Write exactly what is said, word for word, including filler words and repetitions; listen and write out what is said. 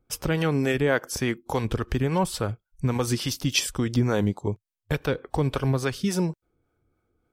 Распространенные реакции контрпереноса на мазохистическую динамику – это контрмазохизм,